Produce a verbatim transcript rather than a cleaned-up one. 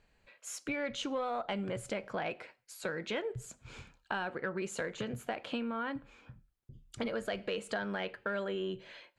spiritual and mystic like surgence, uh, or resurgence that came on. And it was like based on like early